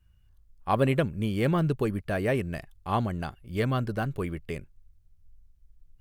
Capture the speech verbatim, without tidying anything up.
அவனிடம் நீ ஏமாந்து போய்விட்டாயா என்ன ஆம் அண்ணா ஏமாந்துதான் போய்விட்டேன்.